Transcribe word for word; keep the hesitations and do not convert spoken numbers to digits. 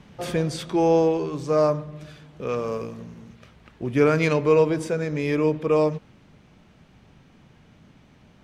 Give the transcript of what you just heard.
Finsko za uh, udělení Nobelovy ceny míru pro